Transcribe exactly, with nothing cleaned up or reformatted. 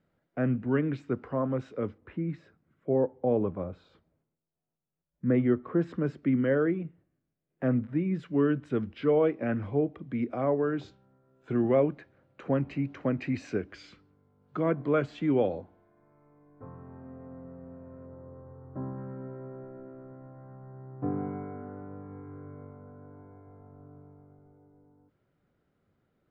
and brings the promise of peace for all of us. May your Christmas be merry, and these words of joy and hope be ours throughout twenty twenty-six. God bless you all.